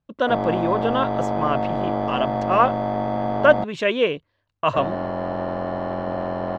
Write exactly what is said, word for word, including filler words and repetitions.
नूतनपरियोजना अस्माभिः आरब्धा, तद्विषये अहं